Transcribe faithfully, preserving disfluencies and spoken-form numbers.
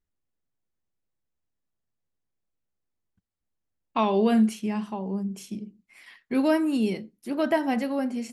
好问题啊，好问题。如果你如果但凡这个问题是